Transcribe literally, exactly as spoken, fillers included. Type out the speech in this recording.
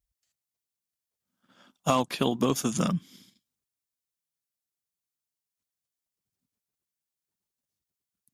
I'll kill both of them.